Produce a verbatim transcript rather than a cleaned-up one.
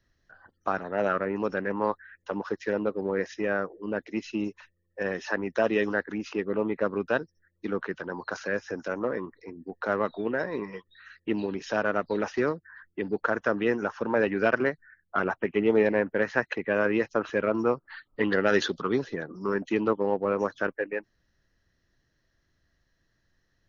Para nada, ahora mismo tenemos, estamos gestionando, como decía, una crisis eh, sanitaria y una crisis económica brutal, y lo que tenemos que hacer es centrarnos en, en buscar vacunas, en inmunizar a la población y en buscar también la forma de ayudarle a las pequeñas y medianas empresas que cada día están cerrando en Granada y su provincia. No entiendo cómo podemos estar pendientes